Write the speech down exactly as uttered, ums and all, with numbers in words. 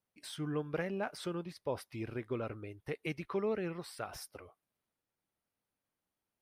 Sull'ombrella sono disposti irregolarmente e di colore rossastro.